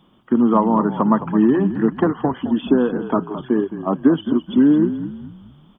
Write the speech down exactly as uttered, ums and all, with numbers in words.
que nous avons récemment créé, lequel fonds fiduciaire est adossé à deux structures